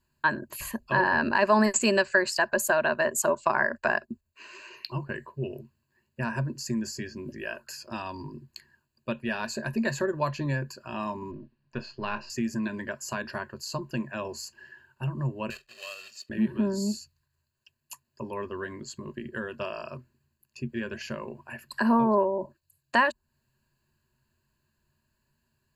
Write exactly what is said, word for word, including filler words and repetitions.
month. Oh. Um, I've only seen the first episode of it so far, but okay, cool. Yeah, I haven't seen the seasons yet. Um, but yeah, I, I think I started watching it um, this last season and then got sidetracked with something else. I don't know what it was. Maybe mm-hmm. it was the Lord of the Rings movie or the T V, the other show. I, oh, that